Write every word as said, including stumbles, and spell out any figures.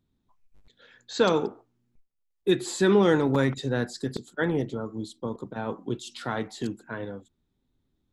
So it's similar in a way to that schizophrenia drug we spoke about, which tried to kind of